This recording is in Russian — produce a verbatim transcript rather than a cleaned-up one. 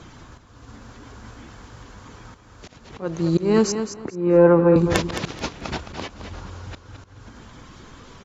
Подъезд первый.